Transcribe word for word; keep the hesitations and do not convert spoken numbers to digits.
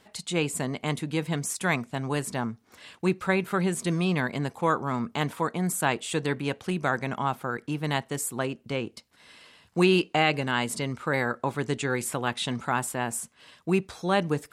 Jason and to give him strength and wisdom. We prayed for his demeanor in the courtroom and for insight should there be a plea bargain offer even at this late date. We agonized in prayer over the jury selection process. We pled with